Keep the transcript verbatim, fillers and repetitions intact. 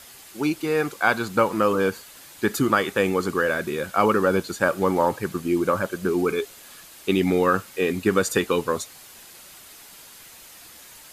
weekend. I just don't know if the two night thing was a great idea. I would have rather just had one long pay per view. We don't have to deal with it anymore and give us TakeOver on.